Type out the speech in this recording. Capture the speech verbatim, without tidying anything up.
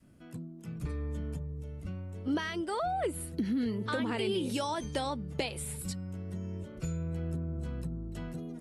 Mangoes तुम्हारे लिए। You're the best.